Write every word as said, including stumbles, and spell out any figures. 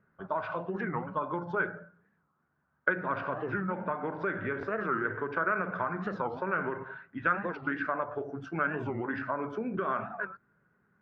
Այդ աշխատուժին օգտագործեք, այդ աշխատուժին օգտագործեք եւ Սերժը եւ Քոչարյանը քանիցս ասել են, որ իրանք ոչ թե իշխանափոխություն են ուզում, որ իշխանություն գան,